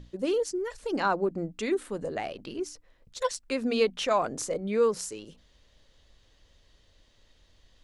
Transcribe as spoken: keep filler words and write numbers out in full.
There's nothing I wouldn't do for the ladies. Just give me a chance and you'll see.